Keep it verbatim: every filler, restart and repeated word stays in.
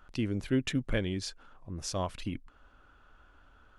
Stephen threw two pennies on the soft heap.